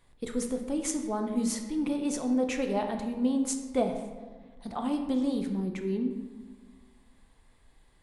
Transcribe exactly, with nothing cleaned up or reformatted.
It was the face of one whose finger is on the trigger and who means death, and I believe my dream.